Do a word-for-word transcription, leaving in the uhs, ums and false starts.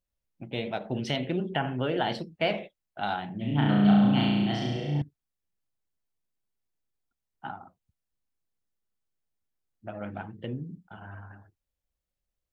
Ok, và cùng xem cái bức tranh với lãi suất kép à, những hàng nhỏ ngày à, đâu rồi bảng tính à,